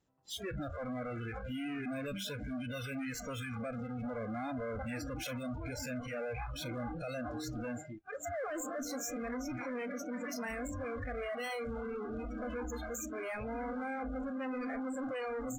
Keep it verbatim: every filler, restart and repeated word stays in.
Świetna forma rozrywki. Najlepsze w tym wydarzeniu jest to, że jest bardzo różnorodna, bo nie jest to przegląd piosenki, ale przegląd talentów studenckich. Bardzo miło jest patrzeć na ludzi, którzy jakoś tam zaczynają swoją karierę i, i tworzą coś po swojemu. No, poza tym reprezentują